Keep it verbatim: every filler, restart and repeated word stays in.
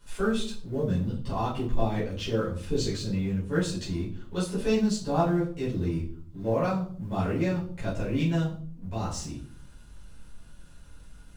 First woman to occupy a chair of physics in a university was the famous daughter of Italy, Laura Maria Caterina Bassi.